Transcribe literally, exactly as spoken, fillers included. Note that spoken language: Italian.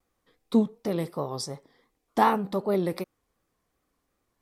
Tutte le cose, tanto quelle che